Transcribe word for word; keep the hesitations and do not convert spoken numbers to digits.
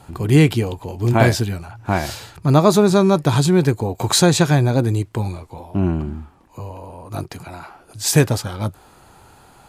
こう利益をこう分配するような、はいはい、まあ、中曽根さんになって初めてこう国際社会の中で日本がこう、うん、なんていうかな、ステータスが上がっ